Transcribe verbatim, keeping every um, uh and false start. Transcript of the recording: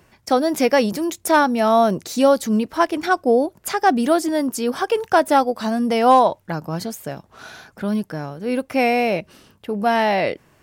저는 제가 이중주차하면 기어 중립 확인하고 차가 미뤄지는지 확인까지 하고 가는데요. 라고 하셨어요. 그러니까요. 이렇게 정말